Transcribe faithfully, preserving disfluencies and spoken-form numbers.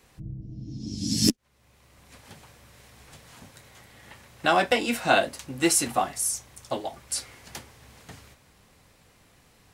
Now I bet you've heard this advice a lot.